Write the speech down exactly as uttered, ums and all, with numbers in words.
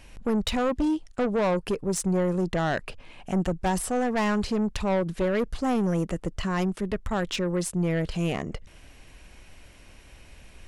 When Toby awoke, it was nearly dark, and the bustle around him told very plainly that the time for departure was near at hand.